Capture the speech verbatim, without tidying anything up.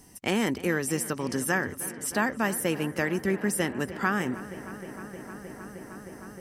and irresistible desserts. Start by saving thirty-three percent with Prime.